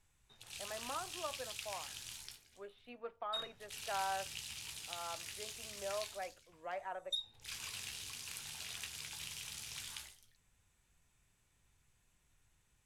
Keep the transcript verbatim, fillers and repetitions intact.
And my mom grew up in a farm where she would fondly discuss um, drinking milk like right out of the...